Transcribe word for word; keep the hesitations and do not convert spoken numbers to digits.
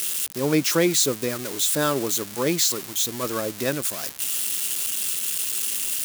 The only trace of them that was found was a bracelet which the mother identified.